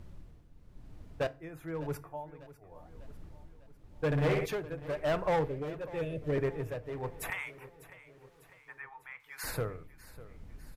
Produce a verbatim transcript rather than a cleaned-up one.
that Israel was calling for. The nature, the, the M O, the way that they operated is that they will take and they will make you serve.